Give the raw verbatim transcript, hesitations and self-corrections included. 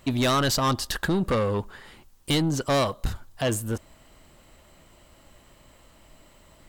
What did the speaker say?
Giannis Antetokounmpo ends up as the